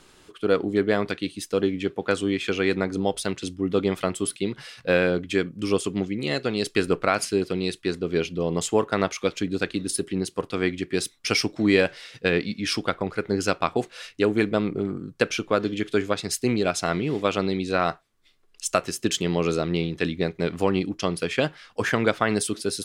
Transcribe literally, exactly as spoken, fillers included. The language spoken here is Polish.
które uwielbiają takie historie, gdzie pokazuje się, że jednak z mopsem czy z bulldogiem francuskim, e, gdzie dużo osób mówi, nie, to nie jest pies do pracy, to nie jest pies do, wiesz, do nosworka na przykład, czyli do takiej dyscypliny sportowej, gdzie pies przeszukuje e, i, i szuka konkretnych zapachów. Ja uwielbiam e, te przykłady, gdzie ktoś właśnie z tymi rasami, uważanymi za statystycznie może za mniej inteligentne, wolniej uczące się, osiąga fajne sukcesy